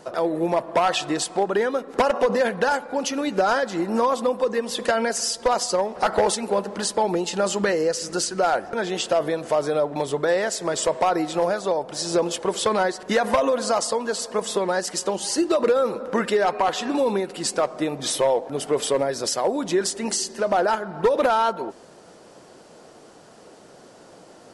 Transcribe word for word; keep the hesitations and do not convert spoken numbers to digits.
alguma parte desse problema para poder dar continuidade. E nós não podemos ficar nessa situação a qual se encontra principalmente nas U B S da cidade. A gente está vendo fazendo algumas U B S, mas só parede não resolve. Precisamos de profissionais e a valorização desses profissionais que estão se dobrando, porque a partir do momento que está tendo desfalque nos profissionais da saúde, eles têm que se trabalhar dobrado.